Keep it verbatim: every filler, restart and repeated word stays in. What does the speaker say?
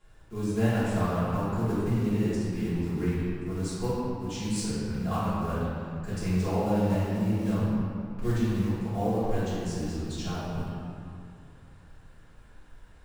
It was then I found out how good a thing it is to be able to read, for this book, which you certainly not have read, contains all that a man need know, purging him of all the prejudices of his childhood.